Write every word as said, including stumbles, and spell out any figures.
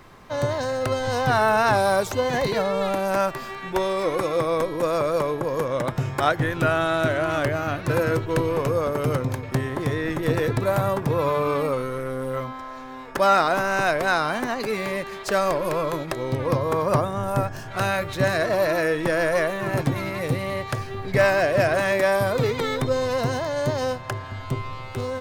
அகில பிரபு பாகி சம்போ அக்ஷயனி கவிவ